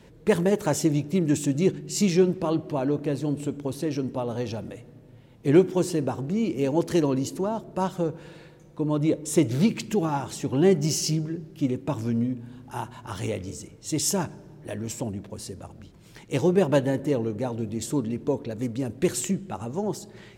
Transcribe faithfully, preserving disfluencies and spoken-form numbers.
Permettre à ces victimes de se dire « si je ne parle pas à l'occasion de ce procès, je ne parlerai jamais ». Et le procès Barbie est entré dans l'histoire par, euh, comment dire, cette victoire sur l'indicible qu'il est parvenu à, à réaliser. C'est ça la leçon du procès Barbie. Et Robert Badinter, le garde des Sceaux de l'époque, l'avait bien perçu par avance,